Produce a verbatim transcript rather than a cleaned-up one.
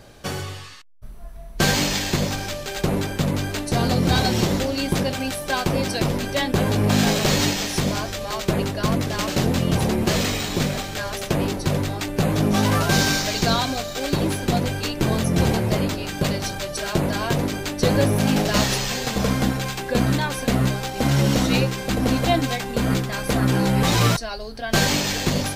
ચાલોદરાના police કર્મી સાથે ઝડપી tender અકસ્માતમાં વડી ગામના પોલીસ ઘટના સ્થળે જ મોત વડી ગામ પોલીસ મથકે કોન્સ્ટેબલ તરીકે ફરજ બજાવતા જગતસિંહ ઘટના સ્થળે મોત નીપજ્યું છે. ચાલોદરાના પોલીસ